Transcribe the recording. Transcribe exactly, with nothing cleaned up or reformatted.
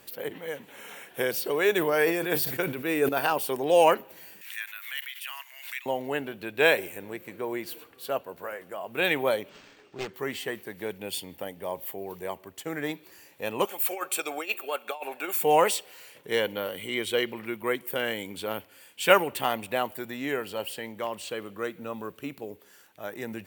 Amen. And so anyway, it is good to be in the house of the Lord. And uh, maybe John won't be long-winded today, and we could go eat supper, praise God. But anyway, we appreciate the goodness and thank God for the opportunity. And looking forward to the week, what God will do for us. And uh, He is able to do great things. Uh, several times down through the years, I've seen God save a great number of people uh, in the